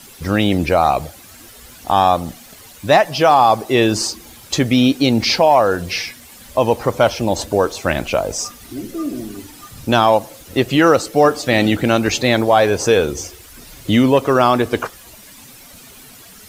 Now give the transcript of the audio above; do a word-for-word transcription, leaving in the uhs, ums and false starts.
dream job. Um, that job is to be in charge of a professional sports franchise. Ooh. Now, if you're a sports fan, you can understand why this is. You look around at the